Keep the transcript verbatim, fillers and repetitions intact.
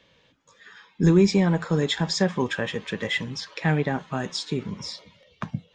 Louisiana College have several treasured traditions carried out by its students.